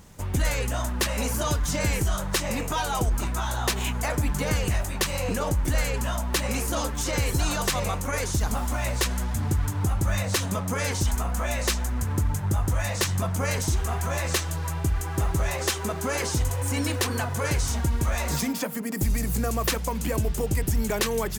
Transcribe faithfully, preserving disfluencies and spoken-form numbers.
Play, no play. Ni soche, ni palauka. Every day, no play. Ni soche, ni off of my pressure. My pressure, my pressure, my pressure, my pressure, my pressure, my pressure, my pressure. My pressure, sinipu na pressure. Jincha fibidi fibidi fina mafia pampia mo pocket ingano.